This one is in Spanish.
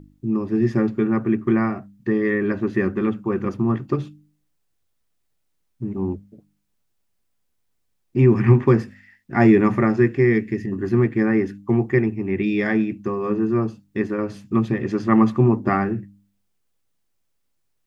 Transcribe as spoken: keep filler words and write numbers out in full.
No sé si sabes cuál es la película de la Sociedad de los Poetas Muertos. No. Y bueno, pues hay una frase que, que siempre se me queda y es como que la ingeniería y todas esas, esas, no sé, esas ramas como tal,